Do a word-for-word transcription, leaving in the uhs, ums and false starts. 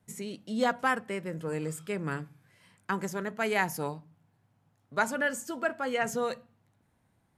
Sí, y aparte, dentro del esquema, aunque suene payaso, va a sonar súper payaso